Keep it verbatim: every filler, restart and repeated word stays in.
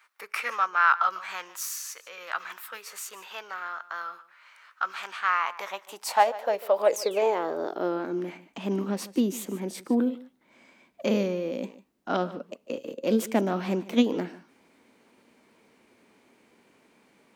bekymrer mig om, hans, øh, om han fryser sine hænder, og om han har det rigtige tøj på i forhold til vejret, og om han nu har spist, som han skulle. Øh, og øh, elsker, når han griner.